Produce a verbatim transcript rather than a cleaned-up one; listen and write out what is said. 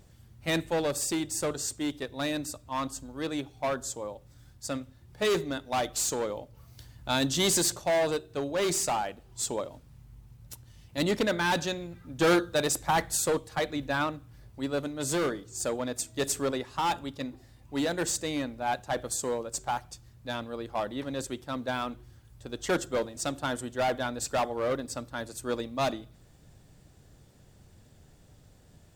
handful of seed, so to speak, it lands on some really hard soil, some pavement-like soil. Uh, and Jesus calls it the wayside soil. And you can imagine dirt that is packed so tightly down. We live in Missouri, so when it gets really hot, we can we understand that type of soil that's packed down really hard. Even as we come down to the church building, sometimes we drive down this gravel road, and sometimes it's really muddy.